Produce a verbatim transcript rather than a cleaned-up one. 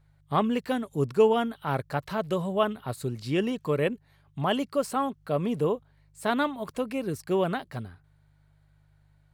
ᱟᱢ ᱞᱮᱠᱟᱱ ᱩᱫᱜᱟᱹᱣᱟᱱ ᱟᱨ ᱠᱟᱛᱷᱟ ᱫᱚᱦᱚᱣᱟᱱ ᱟᱹᱥᱩᱞ ᱡᱤᱭᱟᱹᱞᱤ ᱠᱚᱨᱮᱱ ᱢᱟᱹᱞᱤᱠ ᱠᱚ ᱥᱟᱶ ᱠᱟᱹᱢᱤ ᱫᱚ ᱥᱟᱱᱟᱢ ᱚᱠᱛᱚ ᱜᱮ ᱨᱟᱹᱥᱠᱟᱹᱣᱟᱱᱟᱜ ᱠᱟᱱᱟ ᱾